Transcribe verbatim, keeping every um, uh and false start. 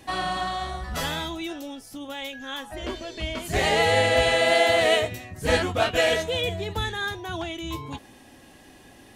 Now you munsuwa inha Zerubbabel. Zerubbabel.